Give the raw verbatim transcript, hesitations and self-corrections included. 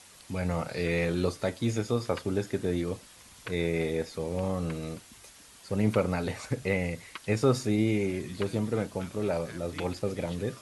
Bueno, eh, los taquis, esos azules que te digo, eh, son, son infernales. Eh, eso sí, yo siempre me compro la- las bolsas grandes